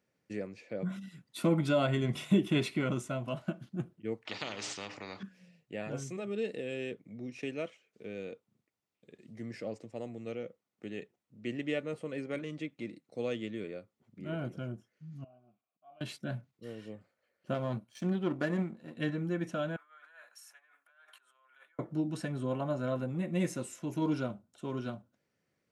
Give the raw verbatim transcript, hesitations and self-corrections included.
Yanlış şey yaptım. Çok cahilim ke keşke ölsem falan. Yok ya. Estağfurullah. Ya, Evet. aslında böyle, eee, bu şeyler, eee, gümüş, altın falan bunları böyle belli bir yerden sonra ezberleyince geri kolay geliyor ya bir yere Evet, kadar. evet. Aynen. Ama işte Zor, zor. Tamam. Şimdi dur benim e elimde bir tane böyle seni belki zorlay Yok bu bu seni zorlamaz herhâlde. Ne neyse so soracağım, soracağım.